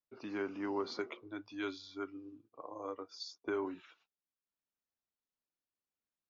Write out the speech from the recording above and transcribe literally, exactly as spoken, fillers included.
ديالي هو ساكن ad yazzel ɣer tesdawit.